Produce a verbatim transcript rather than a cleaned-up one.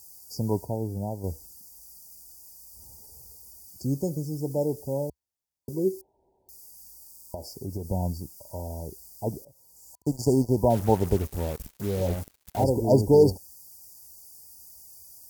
single colors than ever. Do you think this is a better pair? Yes, A J Brown's. Uh, I think A J Brown's more of a bigger threat. Yeah, as, as good as